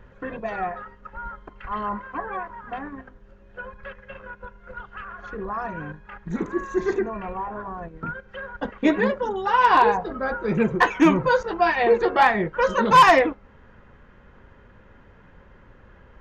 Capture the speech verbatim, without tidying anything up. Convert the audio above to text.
Pretty bad. Um, I'm not mad. She lying. She's doing a lot of lying. It is a lie. Push the button. Push the button. Push the button. Push the button.